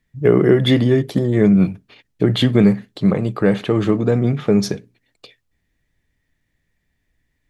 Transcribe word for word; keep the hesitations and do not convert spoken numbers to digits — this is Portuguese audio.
Eu, eu diria que. hum, Eu digo, né, que Minecraft é o jogo da minha infância.